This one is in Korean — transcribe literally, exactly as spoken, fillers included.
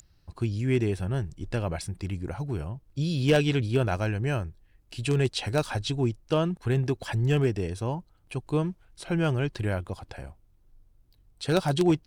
그 이유에 대해서는 이따가 말씀드리기로 하고요. 이 이야기를 이어나가려면 기존에 제가 가지고 있던 브랜드 관념에 대해서 조금 설명을 드려야 할 것 같아요. 제가 가지고